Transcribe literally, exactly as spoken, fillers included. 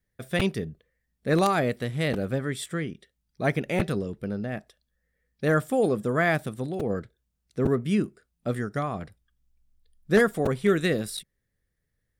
have fainted. They lie at the head of every street, like an antelope in a net. They are full of the wrath of the Lord, the rebuke of your God. Therefore hear this,